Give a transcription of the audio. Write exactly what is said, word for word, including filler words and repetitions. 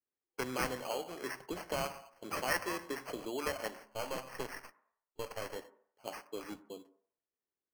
In meinen Augen ist Gustav vom Scheitel bis zur Sohle ein frommer Christ, urteilte Pastor Siegmund.